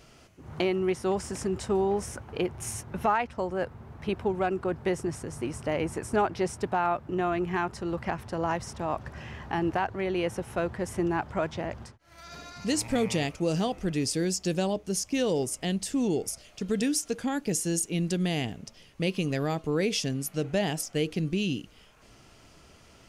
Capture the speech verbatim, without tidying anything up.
In resources and tools, it's vital that people run good businesses these days. It's not just about knowing how to look after livestock, and that really is a focus in that project. This project will help producers develop the skills and tools to produce the carcasses in demand, making their operations the best they can be.